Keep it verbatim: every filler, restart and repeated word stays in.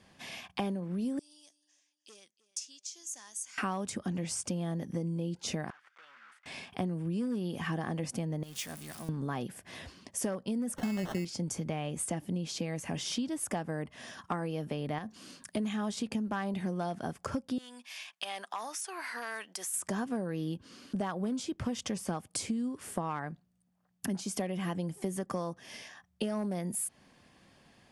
And really, it teaches us how to understand the nature of things and really how to understand the nature of your own life. So in this conversation today, Stephanie shares how she discovered Ayurveda and how she combined her love of cooking and also her discovery that when she pushed herself too far and she started having physical ailments,